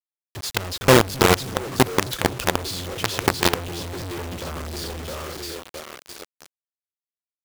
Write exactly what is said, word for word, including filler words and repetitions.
It stars Colin Firth, Scott Thomas, Jessica Zia, and Dance.